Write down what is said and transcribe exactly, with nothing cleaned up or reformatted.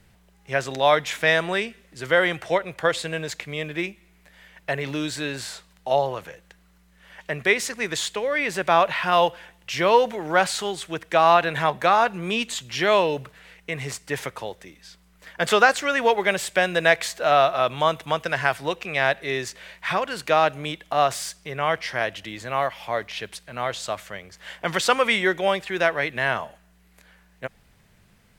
He has a large family. He's a very important person in his community, and he loses all of it. And basically, the story is about how Job wrestles with God and how God meets Job in his difficulties. And so that's really what we're going to spend the next uh, month, month and a half looking at is how does God meet us in our tragedies, in our hardships, in our sufferings? And for some of you, you're going through that right now.